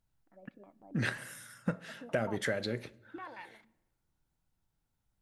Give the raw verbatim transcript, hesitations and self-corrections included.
and I can't like I can't That would be help. tragic. Nah,